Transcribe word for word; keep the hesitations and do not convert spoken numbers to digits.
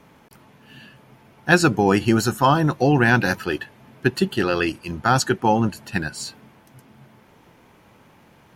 As a boy he was a fine all-round athlete, particularly in basketball and tennis.